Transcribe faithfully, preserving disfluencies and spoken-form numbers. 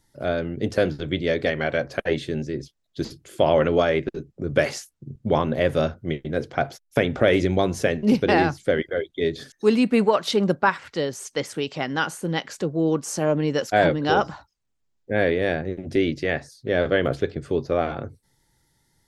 Um, in terms of video game adaptations, it's just far and away the, the best one ever. I mean, that's perhaps faint praise in one sense, yeah. but it is very, very good. Will you be watching the BAFTAs this weekend? That's the next awards ceremony that's oh, coming up. Oh, yeah, indeed. Yes. Yeah, very much looking forward to that.